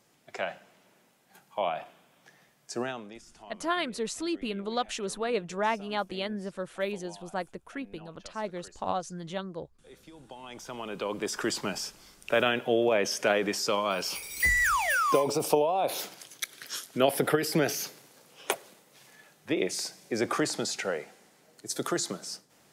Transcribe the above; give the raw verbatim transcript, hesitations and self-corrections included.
Okay. Hi. It's around this time. At times, her sleepy and voluptuous way of dragging out the ends of her phrases was like the creeping of a tiger's paws in the jungle. If you're buying someone a dog this Christmas, they don't always stay this size. Dogs are for life, not for Christmas. This is a Christmas tree. It's for Christmas.